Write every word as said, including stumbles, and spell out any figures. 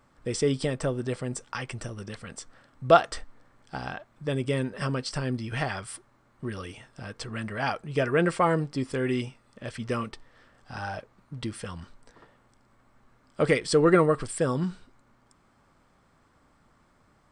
They say you can't tell the difference. I can tell the difference. But uh, then again, how much time do you have really uh, to render out? You got a render farm, do thirty. If you don't, uh, do film. Okay, so we're going to work with film.